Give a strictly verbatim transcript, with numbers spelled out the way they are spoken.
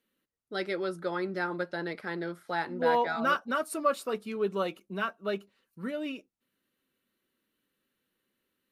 Like it was going down, but then it kind of flattened well, back out. Not not so much like you would like not like really